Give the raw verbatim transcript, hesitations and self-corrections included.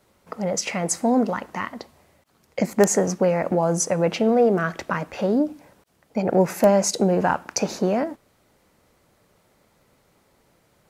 when it's transformed like that. If this is where it was originally, marked by P, then it will first move up to here,